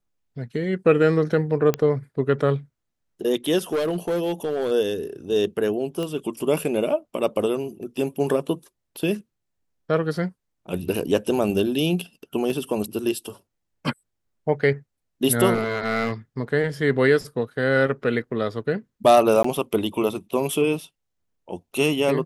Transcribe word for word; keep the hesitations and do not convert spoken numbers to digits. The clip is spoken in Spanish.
Aquí perdiendo el tiempo un rato. ¿Tú qué tal? Eh, ¿quieres jugar un juego como de, de preguntas de cultura general para perder un- el tiempo un rato? ¿Sí? Claro que sí. Ah, deja- Ya te mandé el link. Tú me dices cuando estés listo. Ok. ¿Listo? Ah, ok, sí, voy a escoger películas, ¿ok? Va, le damos a películas entonces. Ok, ya lo